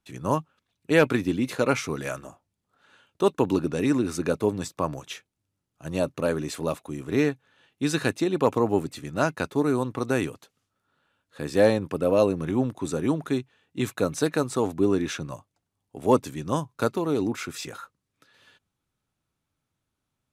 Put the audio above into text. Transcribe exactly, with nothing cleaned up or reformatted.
вино и определить, хорошо ли оно. Тот поблагодарил их за готовность помочь. Они отправились в лавку еврея и захотели попробовать вина, которые он продает. Хозяин подавал им рюмку за рюмкой, и в конце концов было решено: вот вино, которое лучше всех.